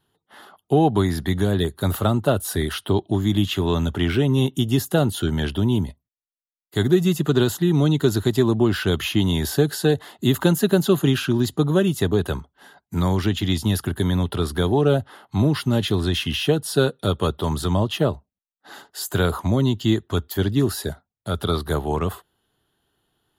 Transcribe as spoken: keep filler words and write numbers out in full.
Оба избегали конфронтации, что увеличивало напряжение и дистанцию между ними. Когда дети подросли, Моника захотела больше общения и секса и в конце концов решилась поговорить об этом. Но уже через несколько минут разговора муж начал защищаться, а потом замолчал. Страх Моники подтвердился. От разговоров